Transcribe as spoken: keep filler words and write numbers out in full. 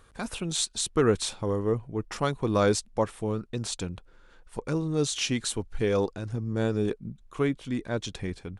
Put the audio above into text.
Catherine's spirits, however, were tranquilized but for an instant, for Eleanor's cheeks were pale and her manner greatly agitated.